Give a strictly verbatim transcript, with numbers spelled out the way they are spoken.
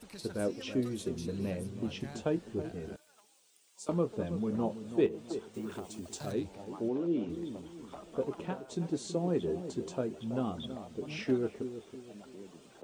It's about choosing the men he should take with him. Some of them were not fit either to take or leave, but the captain decided to take none but Shurka.